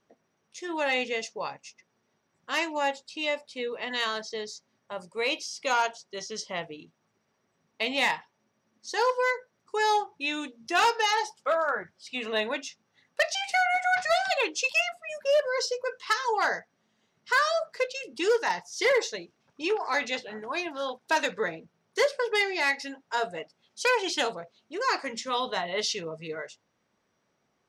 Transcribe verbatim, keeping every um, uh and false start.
to what I just watched. I watched T F two analysis of Great Scots, this is heavy. And yeah, Silver Quill, you dumbass bird, excuse the language, but you turned her into a dragon! She gave her, you gave her a secret power! How could you do that? Seriously, you are just an annoying little feather brain. This was my reaction of it. Seriously, Silver, you gotta control that issue of yours.